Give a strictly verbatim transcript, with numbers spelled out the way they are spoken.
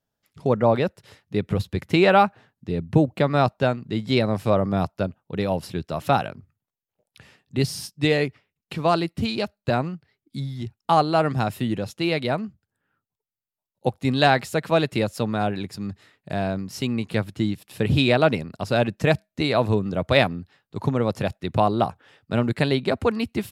Hårdraget, det är prospektera, det är boka möten, det är genomföra möten och det är avsluta affären. Det är, det är kvaliteten i alla de här fyra stegen och din lägsta kvalitet som är liksom eh, signifikativt för hela din. Alltså är du trettio av hundra på en, då kommer det vara trettio på alla. Men om du kan ligga på nittiofem